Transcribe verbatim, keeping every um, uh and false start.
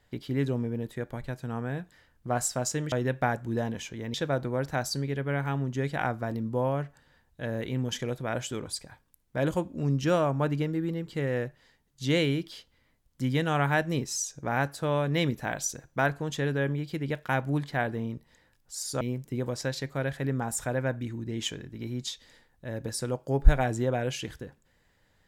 که کلید رو میبینه توی پاکت نامه، وسوسه میشه شاید بد بودنشو، یعنی میشه و دوباره تصمیم میگیره بره همون جایی که اولین بار این مشکلات رو براش درست کرد. ولی خب اونجا ما دیگه میبینیم که جیک دیگه ناراحت نیست و حتی نمیترسه، بلکه اون چهره داره میگه که دیگه قبول کرده این دیگه واسهش یه کار خیلی مسخره و بیهوده‌ای شده، دیگه هیچ به اصطلاح قبح قضیه براش ریخته.